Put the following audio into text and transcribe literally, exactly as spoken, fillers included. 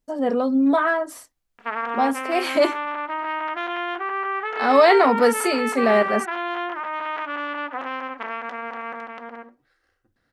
hacerlos más, más que... Ah, bueno, pues sí, sí, la verdad.